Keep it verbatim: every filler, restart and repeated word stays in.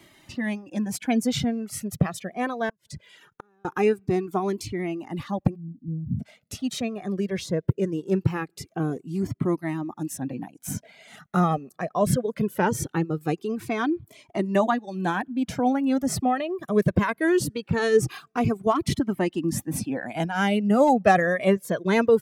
volunteering in this transition since Pastor Anna left. Uh, I have been volunteering and helping teaching and leadership in the Impact uh, Youth Program on Sunday nights. Um, I also will confess I'm a Viking fan, and no, I will not be trolling you this morning with the Packers because I have watched the Vikings this year, and I know better. It's at Lambeau